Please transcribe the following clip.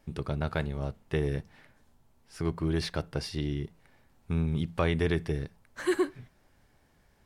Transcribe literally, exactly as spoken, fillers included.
とか中にはあってすごく嬉しかったし、うん、いっぱい出れて